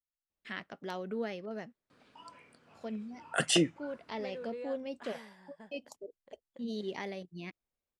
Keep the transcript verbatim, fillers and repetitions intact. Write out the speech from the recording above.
หากับเราด้วยว่าแบบ คนเนี้ย อะชิว พูดอะไไมร่รูก็เรพู่อง ดไม่จบ พูดไม่ครบสักที อะไรอย่างเงี้ย